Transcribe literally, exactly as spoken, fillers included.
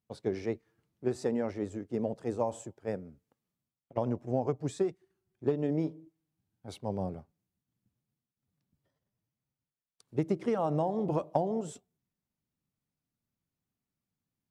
parce que j'ai le Seigneur Jésus qui est mon trésor suprême. Alors nous pouvons repousser l'ennemi à ce moment-là. Il est écrit en Nombre onze,